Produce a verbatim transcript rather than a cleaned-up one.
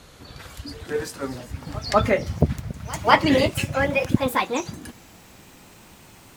Very strong. Okay. What we need on the different side, ne?